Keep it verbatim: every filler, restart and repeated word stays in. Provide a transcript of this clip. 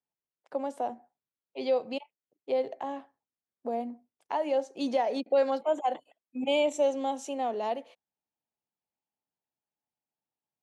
¿Cómo está?". Y yo: "Bien". Y él: "Ah, bueno, adiós". Y ya, y podemos pasar meses más sin hablar.